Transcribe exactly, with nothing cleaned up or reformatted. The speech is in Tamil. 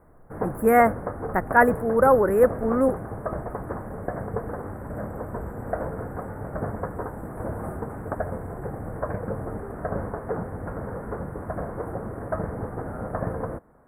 ஐய, தக்காளி பூரா ஒரே புழு.